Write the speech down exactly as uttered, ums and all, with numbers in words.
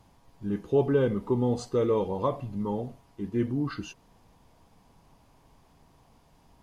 Les problèmes commencent alors rapidement et débouchent sur